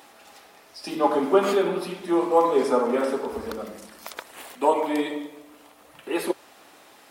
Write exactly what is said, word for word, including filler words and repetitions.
sino que encuentren un sitio donde desarrollarse profesionalmente, donde eso